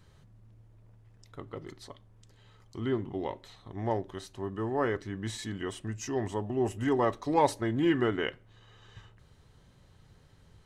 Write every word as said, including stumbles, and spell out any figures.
как говорится. Линдблад. Малквист выбивает Ебесилья с мечом. Заблос делает классный Нимели.